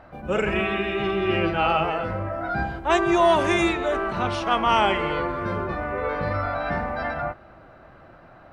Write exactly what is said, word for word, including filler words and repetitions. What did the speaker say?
רינה, אני אוהב את השמיים.